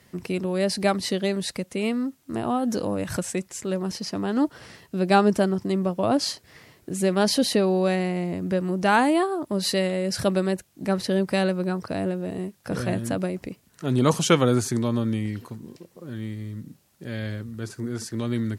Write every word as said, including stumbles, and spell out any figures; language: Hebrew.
כאילו, יש גם שירים שקטים מאוד, או יחסית למה ששמענו, וגם את הנותנים בראש. זה משהו שהוא אה, במודע היה, או שיש לך באמת גם שירים כאלה וגם כאלה, וככה יצא ב-אי פי? אני לא חושב על איזה סגנון אני... אני באיזה סגנון אני